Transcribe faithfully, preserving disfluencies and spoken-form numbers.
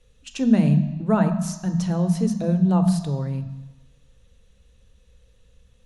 Germain writes and tells his own love story.